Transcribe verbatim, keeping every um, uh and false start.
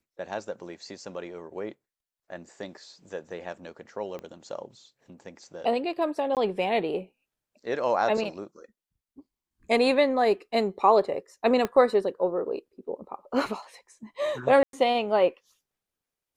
that has that belief sees somebody overweight and thinks that they have no control over themselves and thinks that I think it comes down to like vanity. It oh absolutely. I mean, and even like in politics. I mean, of course, there's like overweight people in politics, but I'm just saying like